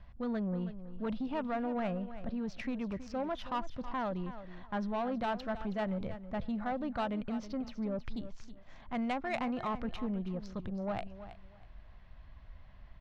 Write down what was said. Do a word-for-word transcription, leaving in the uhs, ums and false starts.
Willingly would he have run away, but he was treated with so much hospitality as Wali Dad's representative that he hardly got an instant's real peace, and never any opportunity of slipping away.